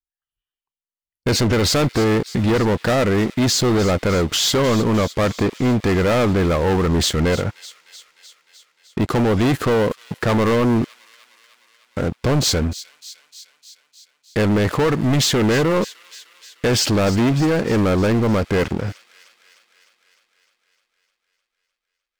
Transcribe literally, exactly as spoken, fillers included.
Es interesante, Guillermo Carey hizo de la traducción una parte integral de la obra misionera. Y como dijo Cameron uh, Townsend, el mejor misionero es la Biblia en la lengua materna.